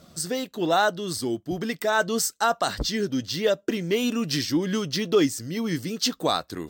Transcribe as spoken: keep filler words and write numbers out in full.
veiculados ou publicados a partir do dia primeiro de julho de dois mil e vinte e quatro.